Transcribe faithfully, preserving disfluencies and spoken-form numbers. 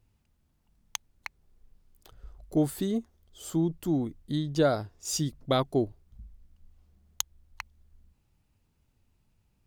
Kofi, sutu, ija, sik, gbako.